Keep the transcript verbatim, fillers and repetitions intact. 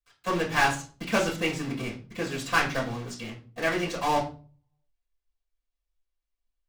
from the past because of things in the game, because there's time travel in this game, and everything's all